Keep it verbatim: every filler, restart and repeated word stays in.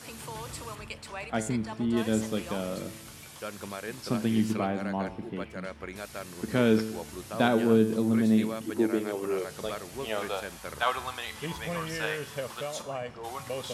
I can see it as like a something you could buy as a modification, because that would eliminate people being able to, like, you know, the, that would eliminate people being able to say, have felt like both